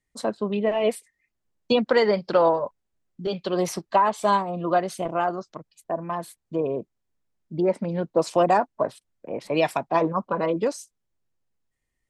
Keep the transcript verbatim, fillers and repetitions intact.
O sea, su vida es siempre dentro, dentro de su casa, en lugares cerrados, porque estar más de diez minutos fuera, pues eh, sería fatal, ¿no? Para ellos.